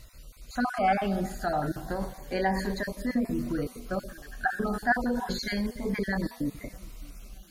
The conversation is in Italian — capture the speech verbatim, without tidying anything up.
Ciò che è insolito è l'associazione di questo allo stato cosciente della mente.